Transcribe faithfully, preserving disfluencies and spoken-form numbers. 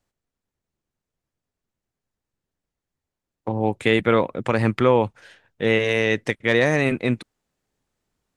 Ok, pero por ejemplo, eh, te quedarías en, en